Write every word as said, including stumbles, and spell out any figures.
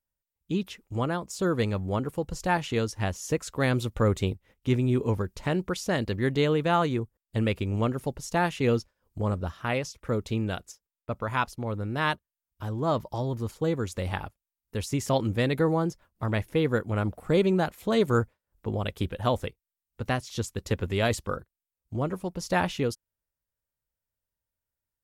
Each one-ounce serving of Wonderful Pistachios has six grams of protein, giving you over ten percent of your daily value and making Wonderful Pistachios one of the highest protein nuts. But perhaps more than that, I love all of the flavors they have. Their sea salt and vinegar ones are my favorite when I'm craving that flavor but want to keep it healthy. But that's just the tip of the iceberg. Wonderful Pistachios